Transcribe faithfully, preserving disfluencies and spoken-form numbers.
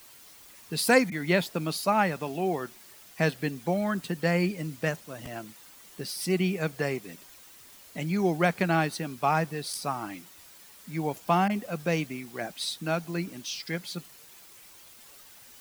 The Savior, yes, the Messiah, the Lord, has been born today in Bethlehem, the city of David. And you will recognize him by this sign. You will find a baby wrapped snugly in strips of